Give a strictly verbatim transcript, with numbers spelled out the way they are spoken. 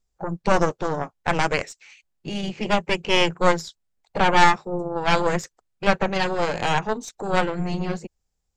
con todo, todo a la vez. Y fíjate que pues trabajo, hago, es- yo también hago ah, homeschool a los niños